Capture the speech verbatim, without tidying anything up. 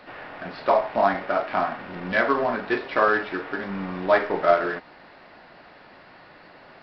and stop flying at that time. You never want to discharge your friggin' LiPo battery.